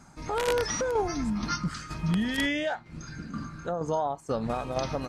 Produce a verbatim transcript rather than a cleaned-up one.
Yeah, that was awesome. I don't know, I